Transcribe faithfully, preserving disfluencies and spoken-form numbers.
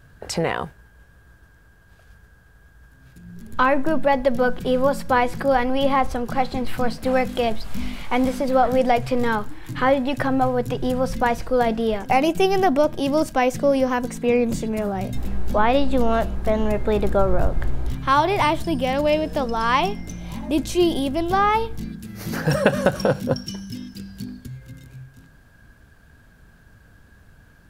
to know. Our group read the book Evil Spy School, and we had some questions for Stuart Gibbs, and this is what we'd like to know. How did you come up with the Evil Spy School idea? Anything in the book Evil Spy School you'll have experienced in real life. Why did you want Ben Ripley to go rogue? How did Ashley get away with the lie? Did she even lie?